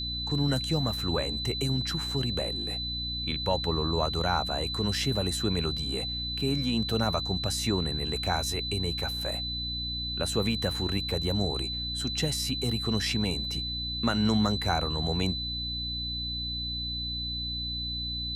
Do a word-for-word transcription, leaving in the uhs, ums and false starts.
con una chioma fluente e un ciuffo ribelle. Il popolo lo adorava e conosceva le sue melodie, che egli intonava con passione nelle case e nei caffè. La sua vita fu ricca di amori, successi e riconoscimenti, ma non mancarono momenti